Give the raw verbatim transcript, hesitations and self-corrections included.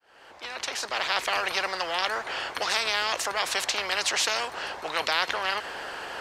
You know, it takes about a half hour to get them in the water. We'll hang out for about fifteen minutes or so. We'll go back around.